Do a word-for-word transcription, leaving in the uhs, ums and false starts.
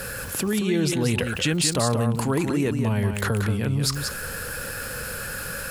Three, Three years, years later, later, Jim, Jim Starlin greatly admired Kirby and was